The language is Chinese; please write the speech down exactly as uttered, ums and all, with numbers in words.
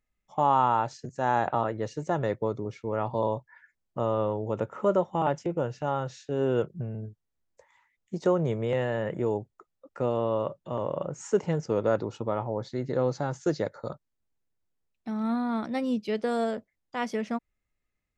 话是在呃，也是在美国读书，然后，呃，我的课的话基本上是，嗯，一周里面有个呃四天左右都在读书吧，然后我是一周上四节课。啊，那你觉得大学生